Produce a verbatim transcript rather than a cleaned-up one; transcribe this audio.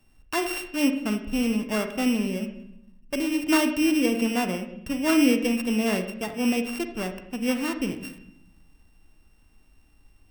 I shrink from paining or offending you, but it is my duty as your mother to warn you against a marriage that will make shipwreck of your happiness.